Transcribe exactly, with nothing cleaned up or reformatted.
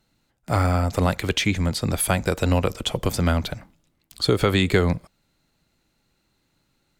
uh, the lack of achievements and the fact that they're not at the top of the mountain. So if ever you go